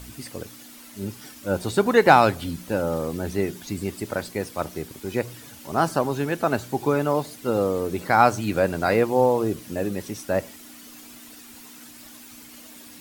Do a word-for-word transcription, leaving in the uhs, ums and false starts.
Pískali. Hmm. Co se bude dál dít mezi příznivci pražské Sparty? Protože ona samozřejmě, ta nespokojenost vychází ven najevo, nevím, jestli jste